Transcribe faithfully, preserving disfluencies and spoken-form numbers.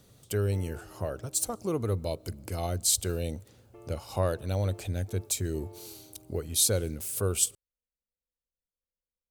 stirring your heart. Let's talk a little bit about the God stirring the heart. And I want to connect it to what you said in the first